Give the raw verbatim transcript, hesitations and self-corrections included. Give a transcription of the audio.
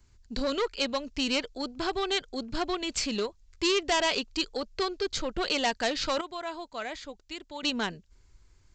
ধনুক এবং তীরের উদ্ভাবনের উদ্ভাবনী ছিল তীর দ্বারা একটি অত্যন্ত ছোট এলাকায় সরবরাহ করা শক্তির পরিমাণ।